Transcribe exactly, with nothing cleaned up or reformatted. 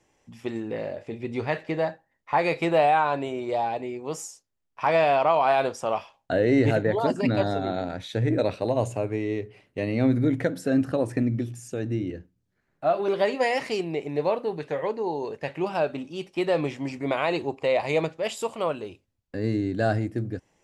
في ال- في الفيديوهات كده حاجه كده يعني يعني بص، حاجه روعه يعني بصراحه. اي هذه بيعملوها ازاي الكبسه دي؟ اكلتنا الشهيرة خلاص هذه. يعني يوم تقول كبسة انت خلاص كأنك قلت السعودية. اه، والغريبه يا اخي ان ان برضه بتقعدوا تاكلوها بالايد كده، مش مش بمعالق وبتاع، هي ما تبقاش سخنه ولا ايه؟ اي لا هي تبقى